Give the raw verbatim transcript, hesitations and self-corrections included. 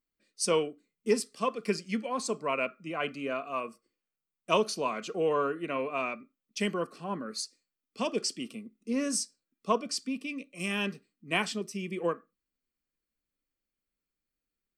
So is public, because you've also brought up the idea of Elks Lodge or, you know, um, Chamber of Commerce, public speaking. Is public speaking and national T V or